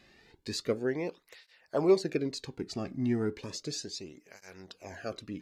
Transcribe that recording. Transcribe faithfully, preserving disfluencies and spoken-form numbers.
discovering it. And we also get into topics like neuroplasticity and uh, how to be